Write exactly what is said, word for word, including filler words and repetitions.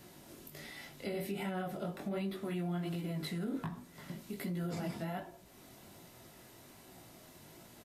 If you have a point where you want to get into, you can do it like that.